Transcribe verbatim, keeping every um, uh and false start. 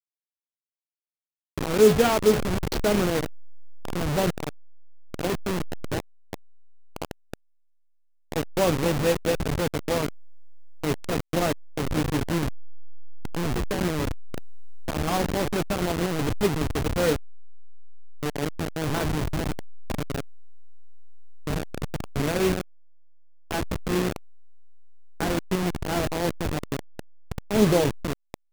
Now, their job is to disseminate